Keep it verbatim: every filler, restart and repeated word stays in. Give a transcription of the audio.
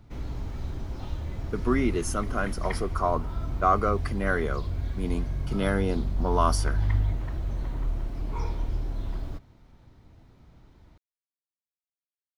The breed is sometimes also called Dogo Canario, meaning Canarian Molosser.